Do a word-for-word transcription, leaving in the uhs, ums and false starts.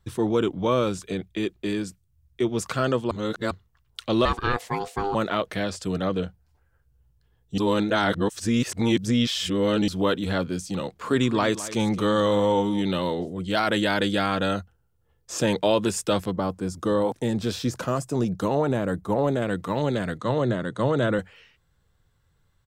for what it was, and it is, it was kind of like a love from one outcast to another. You and I go see sure and what you have this, you know, pretty light skinned girl, you know, yada yada yada, saying all this stuff about this girl, and just she's constantly going at her, going at her, going at her, going at her, going at her.